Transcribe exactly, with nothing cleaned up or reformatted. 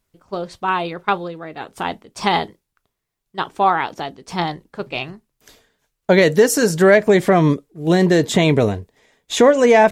close by. You're probably right outside the tent, not far outside the tent, cooking. Okay, this is directly from Linda Chamberlain. Shortly after